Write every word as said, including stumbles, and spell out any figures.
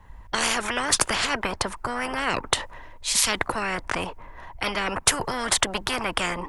"I have lost the habit of going out," she said quietly, "and I'm too old to begin again.